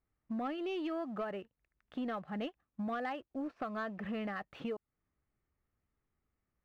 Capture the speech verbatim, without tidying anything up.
मैले यो गरे किनभने मलाई उसँग घृणा थियो।